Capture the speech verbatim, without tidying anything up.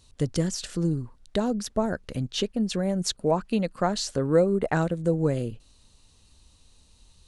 The dust flew, dogs barked, and chickens ran squawking across the road out of the way.